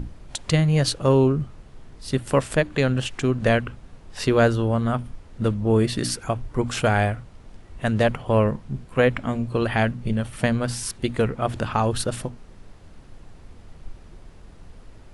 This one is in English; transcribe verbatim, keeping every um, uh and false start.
ten years old, she perfectly understood that she was one of the voices of Brookshire, and that her great-uncle had been a famous Speaker of the House of